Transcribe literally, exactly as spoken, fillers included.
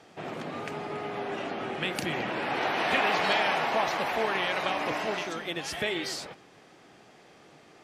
Mayfield hit his man across the forty and about the forty in his face.